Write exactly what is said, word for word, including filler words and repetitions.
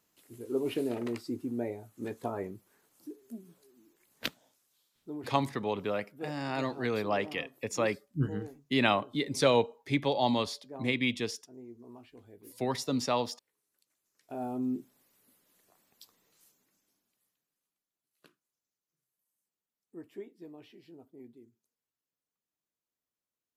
לא משנה, אני עשיתי מאה, מאתיים. Comfortable to be like, eh, I don't really like it. It's like, mm-hmm. you know, and so people almost maybe just force themselves to. Um, retreat זה משהו שאנחנו יודעים.